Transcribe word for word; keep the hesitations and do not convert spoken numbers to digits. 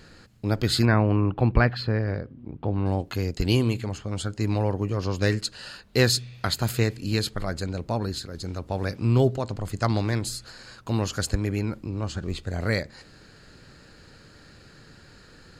una piscina, un complex eh, com el que tenim i que ens podem sentir molt orgullosos d'ells, és, està fet i és per la gent del poble, i si la gent del poble no ho pot aprofitar en moments com els que estem vivint, no serveix per a res.